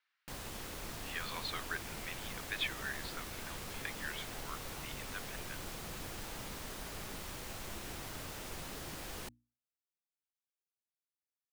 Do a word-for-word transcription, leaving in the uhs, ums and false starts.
He has also written many obituaries of film figures for The Independent.